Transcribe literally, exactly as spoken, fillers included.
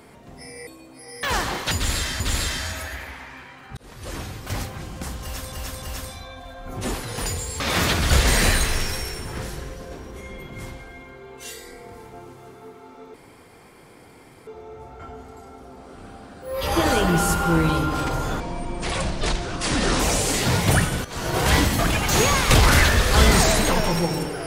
Killing spree. Unstoppable.